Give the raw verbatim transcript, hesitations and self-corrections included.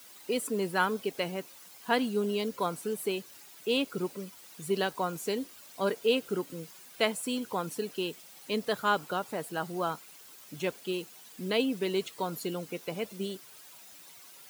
इस निज़ाम के तहत हर यूनियन कौंसिल से एक रुकन ज़िला कौंसिल और एक रुकन तहसील कौंसिल के इंतखाब का फ़ैसला हुआ, जबकि नई विलेज कौंसिलों के तहत भी